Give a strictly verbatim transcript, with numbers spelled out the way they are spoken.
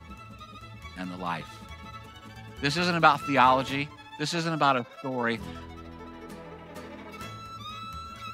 and the life. This isn't about theology. This isn't about a story.